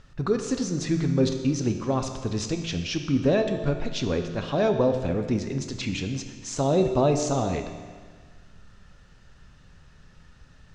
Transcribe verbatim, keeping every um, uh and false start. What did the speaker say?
The good citizens who can most easily grasp the distinction should be there to perpetuate the higher welfare of these institutions side by side.